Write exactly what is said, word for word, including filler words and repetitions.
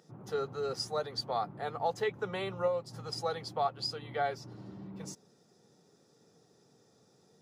to the sledding spot. And I'll take the main roads to the sledding spot just so you guys can see.